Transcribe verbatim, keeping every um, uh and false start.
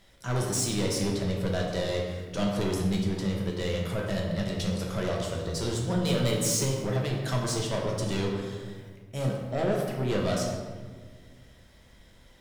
I was the C V I C U attending for that day, John Clay was the N I C U attending for the day, and, Car- and Anthony Chang was the cardiologist for the day. So there's one neonate sick, we're having a conversation about what to do, and all three of us